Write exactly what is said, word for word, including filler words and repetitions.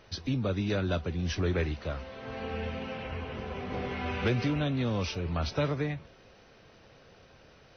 invadían la península ibérica. veintiún años más tarde,